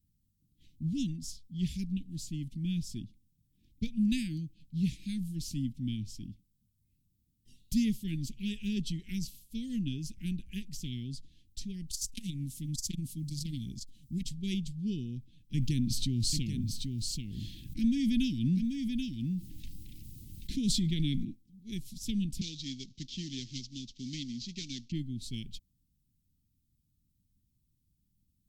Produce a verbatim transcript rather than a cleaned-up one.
Once you had not received mercy, but now you have received mercy. Dear friends, I urge you as foreigners and exiles to abstain from sinful desires, which wage war against your soul. Against your soul. And moving on, and moving on, of course you're going to, if someone tells you that peculiar has multiple meanings, you're going to Google search